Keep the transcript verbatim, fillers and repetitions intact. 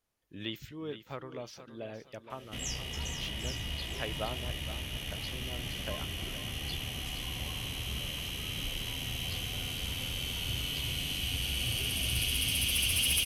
Li flue parolas la japanan, ĉinan, tajvanan, kantonan kaj anglan.